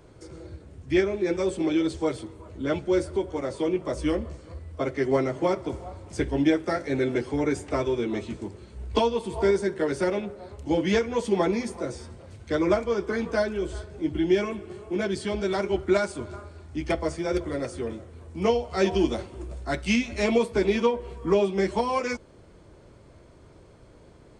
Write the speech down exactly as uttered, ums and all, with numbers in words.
Dieron y han dado su mayor esfuerzo, le han puesto corazón y pasión para que Guanajuato se convierta en el mejor estado de México. Todos ustedes encabezaron gobiernos humanistas que a lo largo de treinta años imprimieron una visión de largo plazo y capacidad de planeación. No hay duda, aquí hemos tenido los mejores